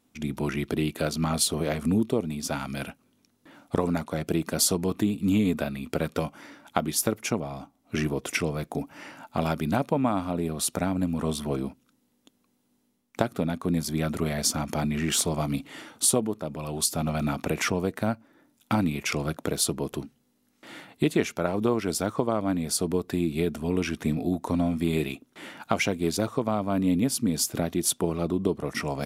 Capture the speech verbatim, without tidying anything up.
Vždy Boží príkaz má svoj aj vnútorný zámer. Rovnako aj príkaz soboty nie je daný preto, aby strpčoval život človeku, ale aby napomáhal jeho správnemu rozvoju. Takto nakoniec vyjadruje aj sám Pán Ježiš slovami: sobota bola ustanovená pre človeka a nie človek pre sobotu. Je tiež pravdou, že zachovávanie soboty je dôležitým úkonom viery, avšak jej zachovávanie nesmie stratiť z pohľadu dobro človeka.